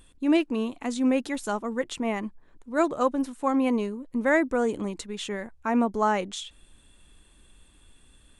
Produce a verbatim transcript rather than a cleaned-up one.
You make me, as you make yourself, a rich man. The world opens before me anew, and very brilliantly, to be sure. I am obliged.